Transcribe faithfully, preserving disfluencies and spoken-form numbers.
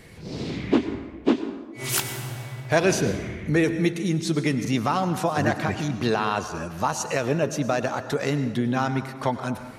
Herr Risse, mit, mit Ihnen zu beginnen. Sie waren vor einer K I-Blase. Was erinnert Sie bei der aktuellen Dynamik konkret an?